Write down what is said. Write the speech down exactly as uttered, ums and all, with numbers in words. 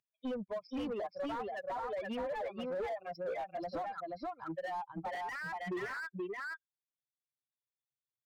imposible trobar la taula lliure de majoria de residents de la zona. Per anar, dinar,